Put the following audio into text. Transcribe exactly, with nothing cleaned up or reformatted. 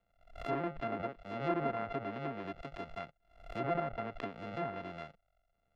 கொள்ளைக்காரர் ஒவ்வொருவராக வெளியில் எடுத்து போட்டார். எதிரா பணத்தை என்று அலறினார்.